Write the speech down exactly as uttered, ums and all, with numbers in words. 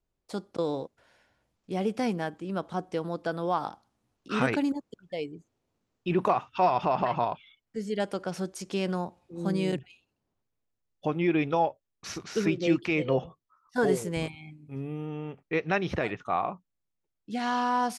ちょっとやりたいなって今パッて思ったのは、イルはい。カになってみたいです。イルカ。はあはあははい。あはあ。クジラとかそっち系の哺乳類、うん。哺乳類のす水海で中生きてる。系の。そうですおう。ね。うーん。え、何したいですか？いやー、